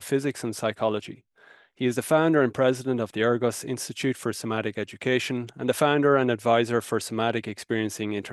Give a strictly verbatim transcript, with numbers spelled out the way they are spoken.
physics and psychology. He is the founder and president of the Ergos Institute for Somatic Education and the founder and advisor for Somatic Experiencing International.